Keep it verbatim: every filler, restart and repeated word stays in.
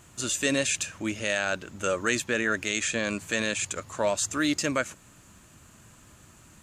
This is finished. We had the raised bed irrigation finished across three ten by